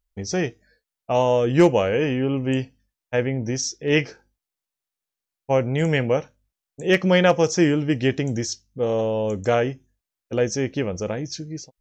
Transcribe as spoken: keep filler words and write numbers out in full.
चाहिँ यो भयो, you will be having this egg for new member. एक महिनापछि you will be getting this guy, यसलाई चाहिँ के भन्छ, राइचुकी